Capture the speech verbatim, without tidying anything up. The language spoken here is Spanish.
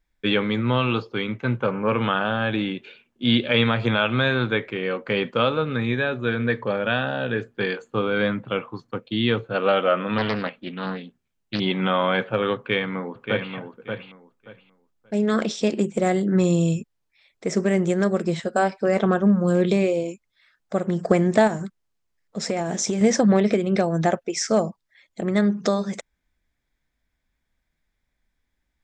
Yo mismo lo estoy intentando armar y, y e imaginarme desde que, ok, todas las medidas deben de cuadrar, este, esto debe entrar justo aquí, o sea, la verdad no me lo imagino y, y no es algo que me gustaría hacer. Ay, no, es que literal me te súper entiendo porque yo cada vez que voy a armar un mueble por mi cuenta, o sea, si es de esos muebles que tienen que aguantar peso, terminan todos